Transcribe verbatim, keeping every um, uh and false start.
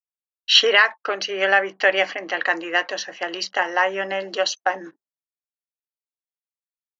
Chirac consiguió la victoria frente al candidato socialista Lionel Jospin.